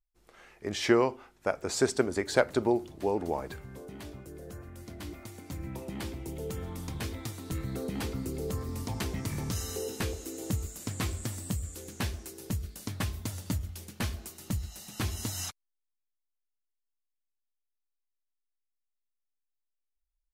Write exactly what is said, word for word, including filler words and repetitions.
Ensure that the system is acceptable worldwide.